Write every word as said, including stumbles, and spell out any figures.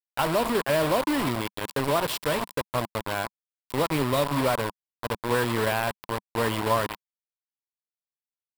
I love your, I love your uniqueness. There's a lot of strength that comes from that. So let me love you out of, out of where you're at, where, where you are.